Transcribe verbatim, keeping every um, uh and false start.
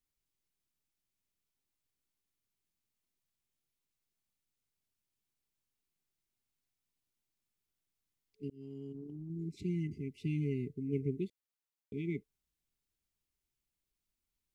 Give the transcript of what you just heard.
อืมใช่ครับใช่คุณบอลผมก็เห็นว่าแบบ